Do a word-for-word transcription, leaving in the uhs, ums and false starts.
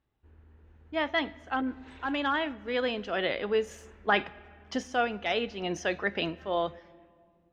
Yeah, thanks. Um, I mean, I really enjoyed it. It was like just so engaging and so gripping for